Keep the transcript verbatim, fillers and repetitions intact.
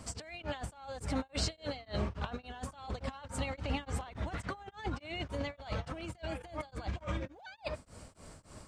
street and I saw this commotion, and I mean, I saw the cops and everything. I was like, what's going on, dudes? And they were like, twenty-seven cents. I was like, what?